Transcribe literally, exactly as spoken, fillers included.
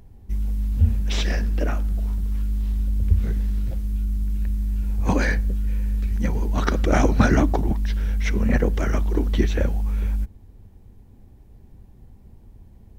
Sen tranquilo. Oe, andiamo a capire per la croce, sono per la croce, siamo.